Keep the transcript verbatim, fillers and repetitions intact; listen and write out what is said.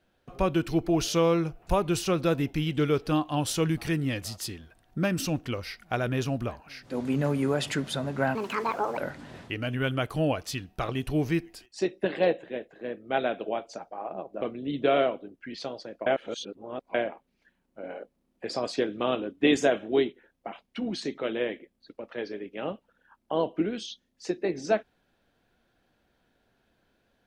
Pas de troupes au sol, pas de soldats des pays de l'OTAN en sol ukrainien, dit-il. Même son de cloche à la Maison-Blanche. Emmanuel Macron a-t-il parlé trop vite? C'est très, très, très maladroit de sa part. Comme leader d'une puissance importante, euh, essentiellement le désavoué par tous ses collègues, c'est pas très élégant. En plus, c'est exactement